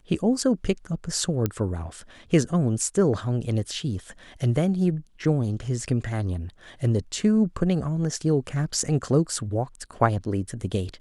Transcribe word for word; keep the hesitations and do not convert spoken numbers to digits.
He also picked up a sword for Ralph. His own still hung in its sheath, and then he joined his companion, and the two, putting on the steel caps and cloaks, walked quietly to the gate.